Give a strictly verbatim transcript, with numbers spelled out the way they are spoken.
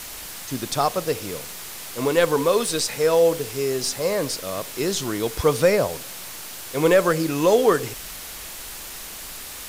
to the top of the hill. And whenever Moses held his hands up, Israel prevailed. And whenever he lowered